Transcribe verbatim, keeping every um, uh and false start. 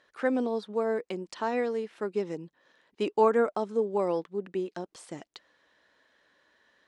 criminals were entirely forgiven, the order of the world would be upset.